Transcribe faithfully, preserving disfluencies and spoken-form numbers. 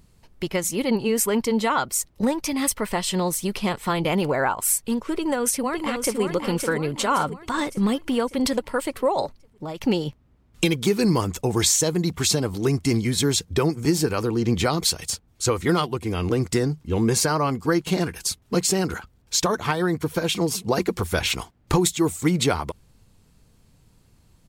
Because you didn't use LinkedIn Jobs. LinkedIn has professionals you can't find anywhere else, including those who aren't actively looking for a new job, but might be open to the perfect role, like me. In a given month, over seventy percent of LinkedIn users don't visit other leading job sites. So if you're not looking on LinkedIn, you'll miss out on great candidates, like Sandra. Start hiring professionals like a professional. Post your free job